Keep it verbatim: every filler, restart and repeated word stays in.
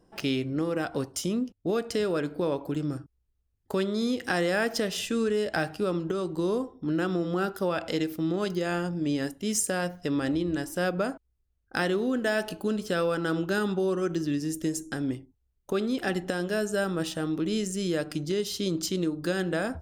ke Nora Oting, wote walikuwa wakulima. Konyi aliacha shule akiwa mdogo mnamo mwaka wa elfu moja mia tisa themanini na saba. Aliunda kikundi cha wanamgambo Lord's Resistance Army. Konyi alitangaza mashambulizi ya kijeshi nchini Uganda